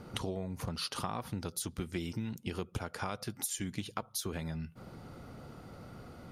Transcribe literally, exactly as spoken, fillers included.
Drohung von Strafen dazu bewegen, ihre Plakate zügig abzuhängen.